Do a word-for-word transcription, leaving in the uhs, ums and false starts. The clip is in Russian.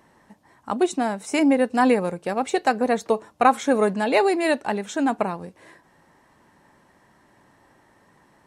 Обычно все мерят на левой руке. А вообще так говорят, что правши вроде на левой мерят, а левши на правой.